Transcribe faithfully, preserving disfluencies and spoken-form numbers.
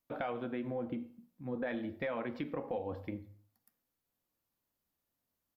a causa dei molti modelli teorici proposti.